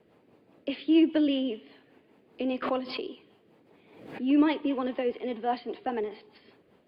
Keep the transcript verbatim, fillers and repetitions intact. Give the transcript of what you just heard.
If you believe in equality, you might be one of those inadvertent feminists